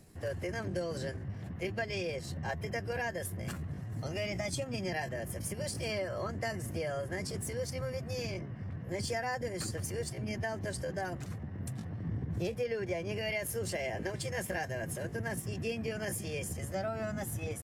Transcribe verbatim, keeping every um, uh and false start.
то ты нам должен. Ты болеешь, а ты такой радостный. Он говорит, а чем мне не радоваться? Всевышний, он так сделал, значит, Всевышнему виднее. Значит, я радуюсь, что Всевышний мне дал то, что дал. И эти люди, они говорят, слушай, научи нас радоваться. Вот у нас и деньги у нас есть, и здоровье у нас есть.